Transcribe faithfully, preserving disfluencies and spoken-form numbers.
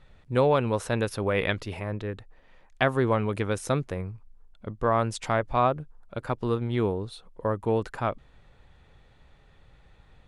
No one will send us away empty-handed. Everyone will give us something, a bronze tripod, a couple of mules, or a gold cup.